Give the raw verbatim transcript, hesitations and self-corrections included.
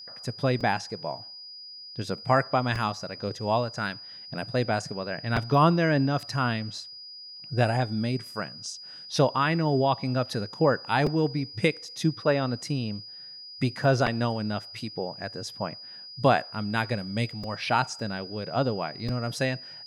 to play basketball. There's a park by my house that I go to all the time, and I play basketball there. And I've gone there enough times that I have made friends. So I know walking up to the court, I will be picked to play on a team because I know enough people at this point. But I'm not going to make more shots than I would otherwise. You know what I'm saying?